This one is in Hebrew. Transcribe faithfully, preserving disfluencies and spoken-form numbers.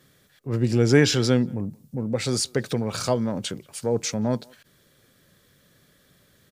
ובגלל זה יש על זה, מולבש איזה ספקטרום רחב מאוד של הפרעות שונות.